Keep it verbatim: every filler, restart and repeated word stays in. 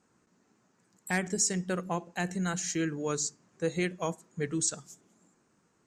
At the center of Athena's shield was the head of Medusa.